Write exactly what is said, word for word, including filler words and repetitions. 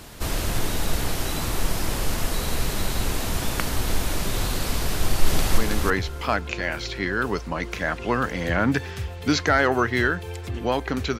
and Grace podcast here with Mike Kapler and this guy over here. Welcome to